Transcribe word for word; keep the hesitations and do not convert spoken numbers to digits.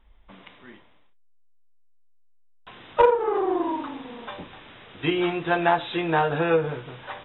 on the street. The international hub